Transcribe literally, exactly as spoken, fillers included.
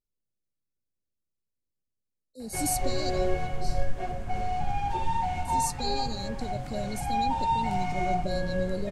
Eh, si spera, si spera anche perché onestamente qua non mi trovo bene, mi voglio